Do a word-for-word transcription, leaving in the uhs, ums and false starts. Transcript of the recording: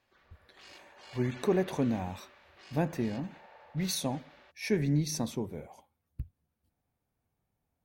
Rue Colette Renard, vingt et un, huit cents Chevigny-Saint-Sauveur